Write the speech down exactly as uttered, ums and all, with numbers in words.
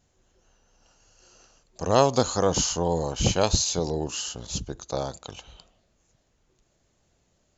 правда хорошо щас все лучше спектакль